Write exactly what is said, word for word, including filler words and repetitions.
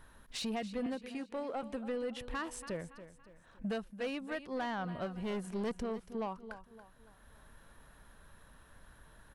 She had been the pupil of the village pastor, the favorite lamb of his little flock.